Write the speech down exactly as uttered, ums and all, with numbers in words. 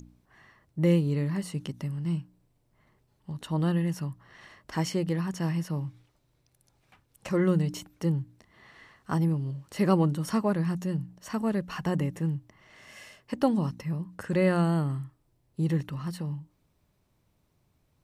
내 일을 할 수 있기 때문에 어, 전화를 해서 다시 얘기를 하자 해서 결론을 짓든 아니면 뭐 제가 먼저 사과를 하든 사과를 받아내든 했던 것 같아요. 그래야 일을 또 하죠.